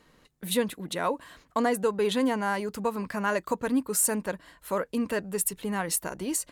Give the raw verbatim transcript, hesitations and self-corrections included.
wziąć udział. Ona jest do obejrzenia na YouTube'owym kanale Copernicus Center for Interdisciplinary Studies